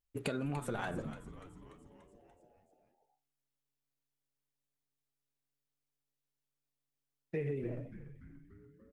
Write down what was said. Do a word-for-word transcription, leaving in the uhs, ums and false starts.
بيتكلموها في العالم. ايه هي؟